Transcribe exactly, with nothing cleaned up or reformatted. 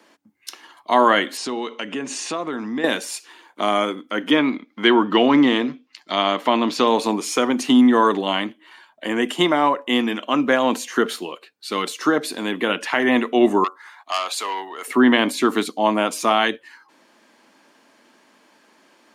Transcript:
All right. So against Southern Miss, uh, again, they were going in, uh, found themselves on the seventeen-yard line, and they came out in an unbalanced trips look. So it's trips, and they've got a tight end over, uh, so a three-man surface on that side.